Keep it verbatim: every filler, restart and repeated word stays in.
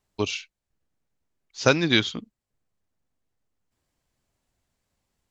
Olur. Sen ne diyorsun?